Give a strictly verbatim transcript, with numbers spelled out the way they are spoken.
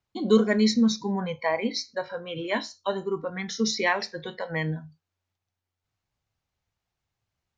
d'organismes comunitaris, de famílies o d'agrupaments socials de tota mena.